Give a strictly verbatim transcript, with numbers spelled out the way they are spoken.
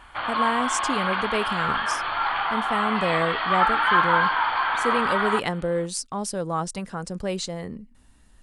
At last he entered the bakehouse, and found there Robert Cruder, sitting over the embers, also lost in contemplation.